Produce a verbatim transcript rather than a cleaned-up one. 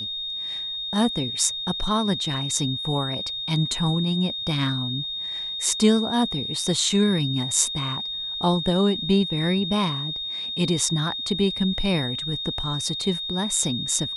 Others apologizing for it and toning it down. Still others assuring us that, although it be very bad, it is not to be compared with the positive blessings of